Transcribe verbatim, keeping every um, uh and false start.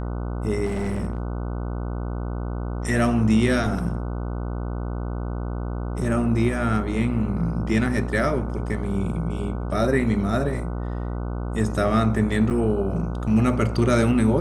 Eh, era un día, era un día bien, bien ajetreado porque mi, mi padre y mi madre estaban teniendo como una apertura de un negocio.